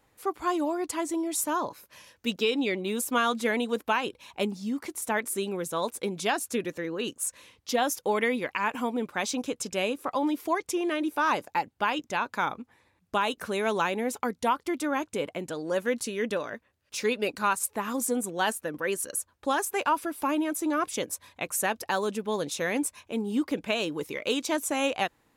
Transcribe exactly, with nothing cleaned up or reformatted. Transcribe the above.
for prioritizing yourself. Begin your new smile journey with Byte, and you could start seeing results in just two to three weeks. Just order your at-home impression kit today for only fourteen ninety-five at byte dot com. Byte Clear aligners are doctor-directed and delivered to your door. Treatment costs thousands less than braces. Plus, they offer financing options, accept eligible insurance, and you can pay with your H S A and